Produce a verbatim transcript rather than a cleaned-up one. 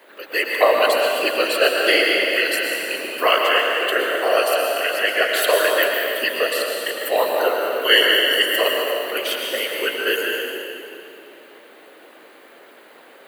But they promised to keep us updated with the project to us as they got started and keep us informed of where they thought the place they would live.